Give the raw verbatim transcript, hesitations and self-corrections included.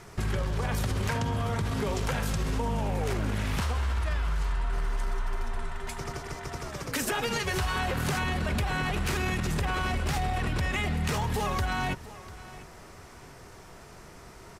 Go west more, go west more. Cause I've been living life right like I could just die any minute. Going for a ride.